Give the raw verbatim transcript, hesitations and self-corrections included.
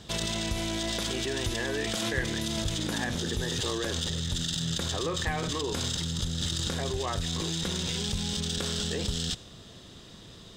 He's doing another experiment in the hyperdimensional resonance. Now look how it moves. How the watch moves. See?